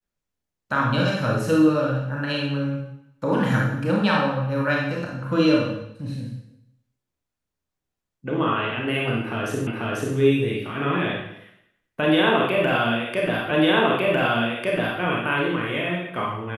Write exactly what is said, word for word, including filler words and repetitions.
Tao nhớ cái thời xưa anh em tối nào cũng kéo nhau leo rank tới tận khuya mà. Đúng rồi, anh em mình thời sinh thời sinh viên thì khỏi nói rồi. Tao nhớ là cái đời cái đợt tao nhớ là cái đời cái đợt đó mà tao với mày á còn